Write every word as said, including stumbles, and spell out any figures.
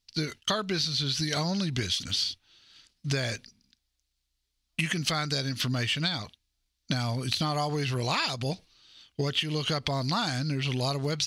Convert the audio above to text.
the car business is the only business that you can find that information out. Now, it's not always reliable. What you look up online, there's a lot of web